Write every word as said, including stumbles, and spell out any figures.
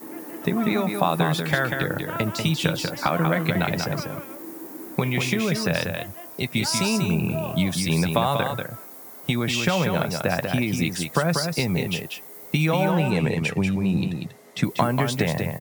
They reveal Father's character and teach us how to recognize him. When Yeshua said, "If you've seen me, you've seen the Father," he was showing us that he is the express image, the only image we need to understand